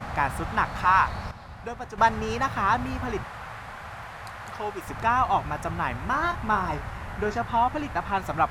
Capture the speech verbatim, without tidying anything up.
การสุดหนักค่ะโดยปัจจุบันนี้นะคะมีผลิตโควิด สิบเก้า ออกมาจำหน่ายมากมายโดยเฉพาะผลิตภัณฑ์สำหรับ